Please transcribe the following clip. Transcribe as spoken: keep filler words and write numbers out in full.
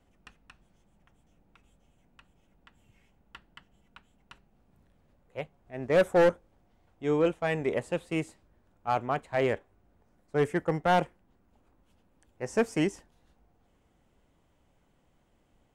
okay, and therefore, you will find the S F Cs are much higher. So, if you compare S F Cs